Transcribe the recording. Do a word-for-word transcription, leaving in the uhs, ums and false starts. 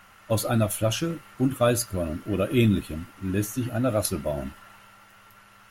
Aus einer Flasche und Reiskörnern oder Ähnlichem lässt sich eine Rassel bauen.